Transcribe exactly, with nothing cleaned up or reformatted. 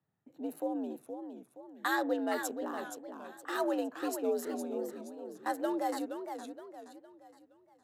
before me, I will multiply. I will increase those in you. As long as you,